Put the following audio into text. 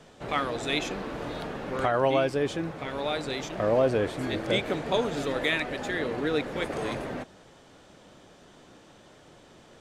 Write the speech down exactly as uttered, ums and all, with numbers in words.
Pyralization. Pyralization? Pyralization. Pyralization. It okay. decomposes organic material really quickly.